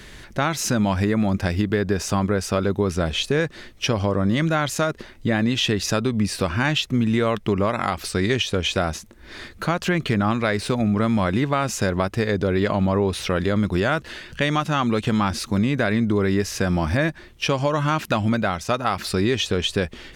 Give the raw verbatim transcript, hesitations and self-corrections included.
در سه ماهه منتهی به دسامبر سال گذشته چهار و نیم درصد یعنی ششصد و بیست و هشت میلیارد دلار افزایش داشته است. کاترین کنان رئیس امور مالی و ثروت اداره آمار استرالیا میگوید قیمت املاک مسکونی در این دوره سه ماهه چهار و هفت دهم درصد افزایش داشته